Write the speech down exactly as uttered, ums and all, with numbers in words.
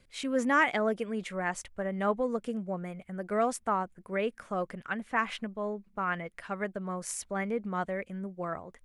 She was not elegantly dressed, but a noble-looking woman, and the girls thought the great cloak and unfashionable bonnet covered the most splendid mother in the world.